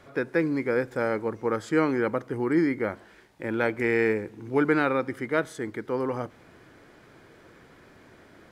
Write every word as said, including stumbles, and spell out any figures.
La parte técnica de esta corporación y la parte jurídica en la que vuelven a ratificarse en que todos los aspectos